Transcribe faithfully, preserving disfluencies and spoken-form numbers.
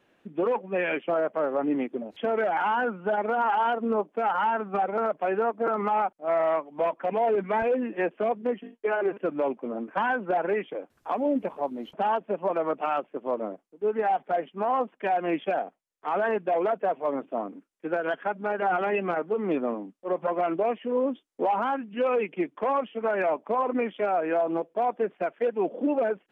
دروغ میگه شاید پروانی میکنه. چرا هر ذره هر نکته هر ذره پیدا کنم ما با کمال میل حساب میشه یا استدلال کنن هر ذره شه اما انتخاب میشه. متاسفانه متاسفانه حدود هفت هشت ماه که همیشه علیه دولت افغانستان که در حقیقت میده علیه مردم میدونم پروپاگاندا شد و هر جایی که کار شده یا کار میشه یا نقاط سفید و خوب است